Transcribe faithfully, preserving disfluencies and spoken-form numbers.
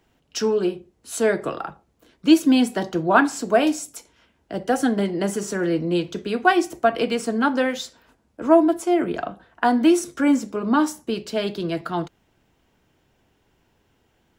truly circular. This means that the one's waste uh, doesn't necessarily need to be waste, but it is another's raw material. And this principle must be taking account